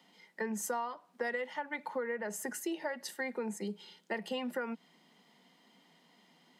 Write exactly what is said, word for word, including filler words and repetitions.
and saw that it had recorded a sixty hertz frequency that came from